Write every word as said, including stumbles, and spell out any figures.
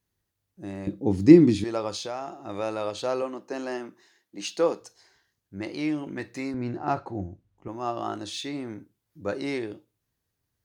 עובדים בשביל הרשע, אבל הרשע לא נותן להם לשתות. מעיר מתים ינעקו, כלומר האנשים בעיר